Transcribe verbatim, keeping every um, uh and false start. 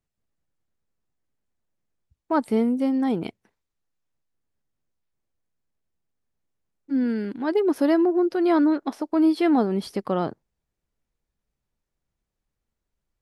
まあ全然ないね。うん。まあでもそれも本当にあの、あそこ二重窓にしてから、